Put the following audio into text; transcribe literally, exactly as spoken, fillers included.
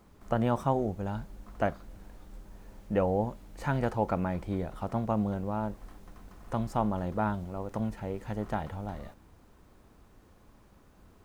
ตอนนี้เอาเข้าอู่ไปแล้วแต่เดี๋ยวช่างจะโทรกลับมาอีกทีอ่ะเขาต้องประเมินว่าต้องซ่อมอะไรบ้างแล้วต้องใช้ค่าใช้จ่ายเท่าไหร่อ่ะ